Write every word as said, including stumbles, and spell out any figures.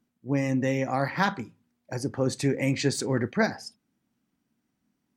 when they are happy as opposed to anxious or depressed.